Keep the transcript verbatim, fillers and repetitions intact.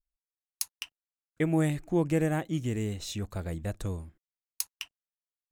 ĩmwe kuongerera igĩrĩ ciũkaga ithatũ.